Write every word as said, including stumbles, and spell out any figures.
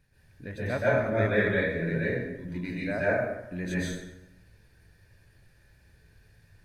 L'Estat va permetre d'utilitzar les